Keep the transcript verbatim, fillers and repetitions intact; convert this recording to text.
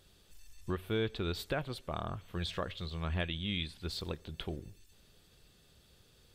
Refer to the status bar for instructions on how to use the selected tool.